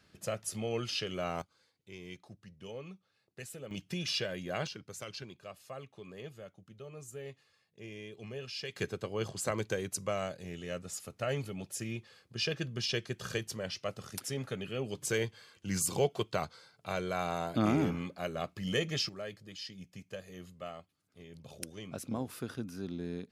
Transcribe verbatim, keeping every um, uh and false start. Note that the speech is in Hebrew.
בצד שמאל של הקופידון, פסל אמיתי שהיה, של פסל שנקרא פלקונה, והקופידון הזה אומר שקט, אתה רואה איך הוא שם את האצבע ליד השפתיים ומוציא בשקט בשקט חץ מהשפת החיצים, כנראה הוא רוצה לזרוק אותה על, ה, על הפילגש, אולי כדי שהיא תתאהב בבחורים. אז מה הופך את זה ל...